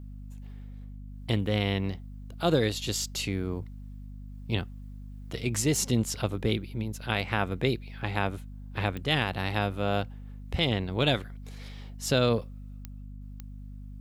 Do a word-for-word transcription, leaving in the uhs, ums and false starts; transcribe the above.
And then the other is just to, you know, the existence of a baby means I have a baby. I have I have a dad. I have a pen, whatever. So